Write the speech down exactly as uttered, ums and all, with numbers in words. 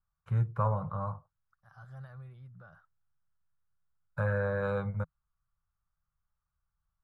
اكيد طبعا اه. اغاني امير عيد بقى. آم،